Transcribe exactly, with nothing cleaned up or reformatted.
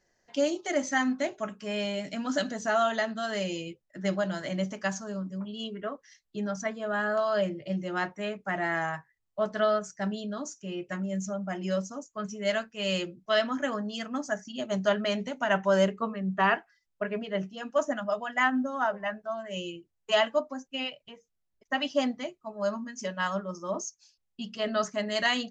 Qué interesante, porque hemos empezado hablando de, de bueno, en este caso de un, de un libro, y nos ha llevado el, el debate para otros caminos que también son valiosos. Considero que podemos reunirnos así eventualmente para poder comentar, porque mira, el tiempo se nos va volando hablando de, de algo pues que es, está vigente, como hemos mencionado los dos, y que nos genera